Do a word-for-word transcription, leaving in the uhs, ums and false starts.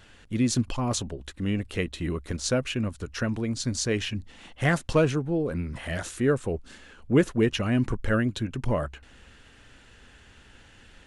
It is impossible to communicate to you a conception of the trembling sensation, half pleasurable and half fearful, with which I am preparing to depart.